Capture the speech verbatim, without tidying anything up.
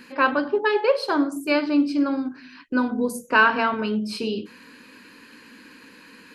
acaba que vai deixando. Se a gente não, não buscar realmente